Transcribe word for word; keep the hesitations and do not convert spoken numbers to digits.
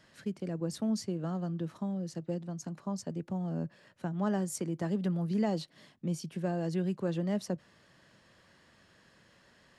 Frites et la boisson, c'est vingt, vingt-deux francs, euh, ça peut être vingt-cinq francs, ça dépend. euh, Enfin, moi, là, c'est les tarifs de mon village. Mais si tu vas à Zurich ou à Genève, ça